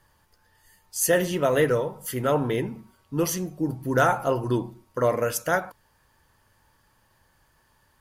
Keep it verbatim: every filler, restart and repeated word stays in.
Sergi Valero finalment no s'incorporà al grup, però restà com a membre.